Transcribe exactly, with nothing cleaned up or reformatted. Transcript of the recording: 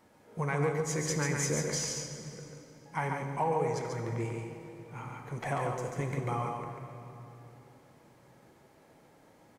When I look at six nine six, I'm always going to be uh, compelled to think about